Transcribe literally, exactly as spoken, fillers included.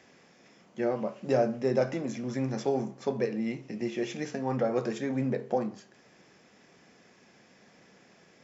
ya but their their team is losing so so badly that they should actually send one driver to actually win back points